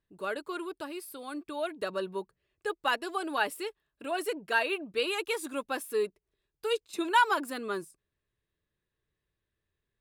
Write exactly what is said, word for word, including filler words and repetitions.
گۄڑٕ کوٚروٕ تۄہہ سون ٹور ڈبل بک تہٕ پتہٕ ووٚنوٕ اسہ روز گایڈ بیٚیہ أکس گروپس سۭتۍ۔ تُہۍ چھِوٕ نا مغزن منٛز؟